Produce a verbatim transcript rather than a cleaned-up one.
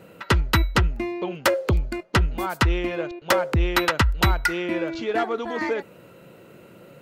Tum, tum, tum, tum. Madeira, madeira, madeira. Tirava do bucete.